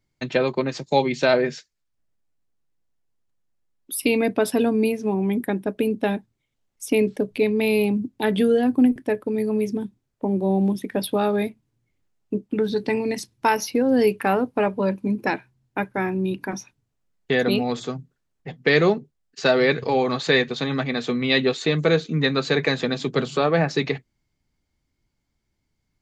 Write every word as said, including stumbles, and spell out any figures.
enganchado con ese hobby, ¿sabes? Sí, me pasa lo mismo, me encanta pintar. Siento que me ayuda a conectar conmigo misma. Pongo música suave. Incluso tengo un espacio dedicado para poder pintar acá en mi casa. Qué ¿Sí? hermoso. Espero saber, o no sé, esto es una imaginación mía, yo siempre intento hacer canciones súper suaves, así que